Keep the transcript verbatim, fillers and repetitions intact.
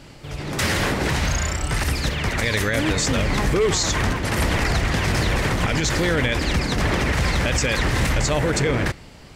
I gotta grab this though. Boost! I'm just clearing it. That's it. That's all we're doing.